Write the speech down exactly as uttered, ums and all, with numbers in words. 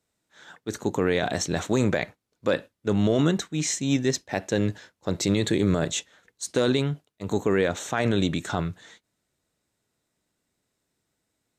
with Cucurella as left wing back. But the moment we see this pattern continue to emerge, Sterling and Cucurella finally become